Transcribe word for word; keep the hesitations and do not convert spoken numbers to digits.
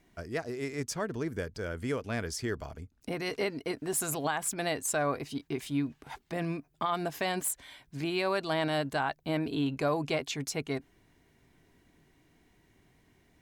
Uh, yeah, it, it's hard to believe that uh, V O Atlanta is here, Bobby. It, it, it, it this is the last minute, so if you if you've been on the fence, V O Atlanta dot M E, go get your ticket.